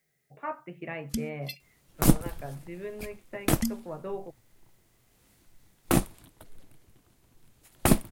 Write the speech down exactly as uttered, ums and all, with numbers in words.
パッて開いて、そのなんか自分の行きたいとこはどこ